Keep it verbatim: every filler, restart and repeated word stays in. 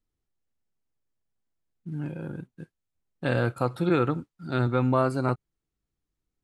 Evet. Ee, katılıyorum. Ee, ben bazen